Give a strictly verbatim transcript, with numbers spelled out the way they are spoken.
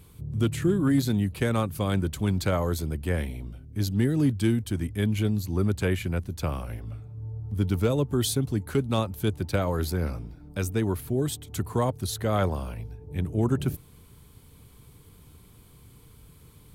The true reason you cannot find the Twin Towers in the game is merely due to the engine's limitation at the time. The developers simply could not fit the towers in, as they were forced to crop the skyline in order to